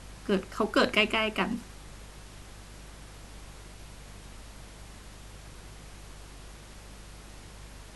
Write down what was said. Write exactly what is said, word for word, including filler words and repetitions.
เกิดเขาเกิดใกล้ๆกัน